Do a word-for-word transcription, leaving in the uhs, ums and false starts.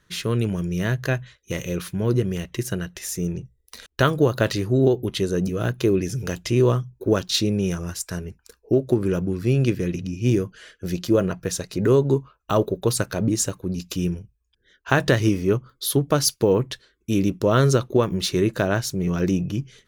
mwishoni mwa miaka ya elfu moja mia tisa na tisini. Tangu wakati huo uchezaji wake ulizingatiwa kuwa chini ya wastani, huku vilabu vingi vya ligi hiyo vikiwa na pesa kidogo au kukosa kabisa kujikimu. Hata hivyo, SuperSport ilipoanza kuwa mshirika rasmi wa ligi,